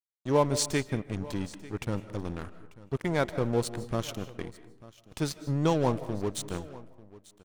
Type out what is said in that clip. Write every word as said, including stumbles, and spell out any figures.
You are mistaken indeed, returned Eleanor, looking at her most compassionately. It is no one from Woodstone.